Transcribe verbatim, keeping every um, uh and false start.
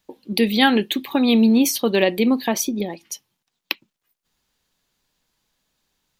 devient le tout premier ministre de la démocratie directe.